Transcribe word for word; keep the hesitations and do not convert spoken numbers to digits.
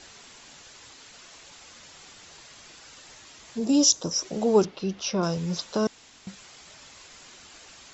Биштов горький чай на столе.